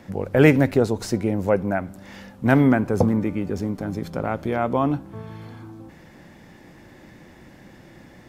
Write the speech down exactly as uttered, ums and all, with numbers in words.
Elég neki az oxigén, vagy nem? Nem ment ez mindig így az intenzív terápiában.